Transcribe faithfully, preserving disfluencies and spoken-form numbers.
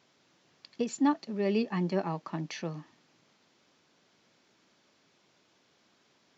It's not really under our control.